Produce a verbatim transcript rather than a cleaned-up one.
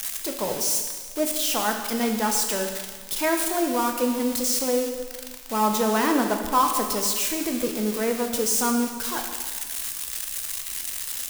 spectacles with Sharp and a duster, carefully rocking him to sleep, while Joanna the prophetess treated the engraver to some cut